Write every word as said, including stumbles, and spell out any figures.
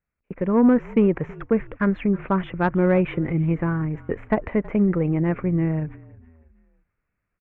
He could almost see the swift answering flash of admiration in his eyes that set her tingling in every nerve.